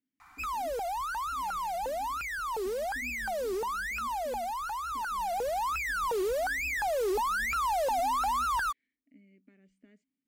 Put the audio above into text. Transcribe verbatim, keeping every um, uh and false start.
Ε, παραστάσεις